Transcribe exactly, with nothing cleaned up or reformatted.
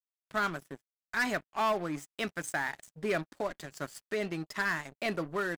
promises. I have always emphasized the importance of spending time in the Word